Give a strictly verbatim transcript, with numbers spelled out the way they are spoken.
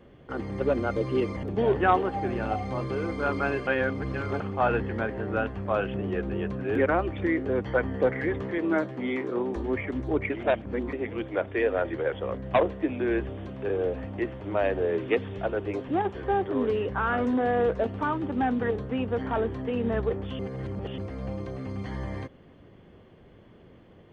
Bu yanlış bir yaratmadır ve ben harici merkezlerin siparişini yerine getirir. Иранцы так торжественно и, в общем, очень ich grüße nach Teheran, lieber Herr Scholz. Ausgelöst äh, ist meine jetzt allerdings... Yes, certainly. I'm a, a founder member of Viva Palestina, which